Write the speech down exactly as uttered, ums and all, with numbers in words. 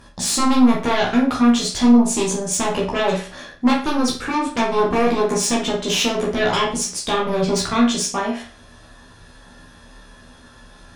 Assuming that there are unconscious tendencies in the psychic life, nothing is proved by the ability of the subject to show that their opposites dominate his conscious life.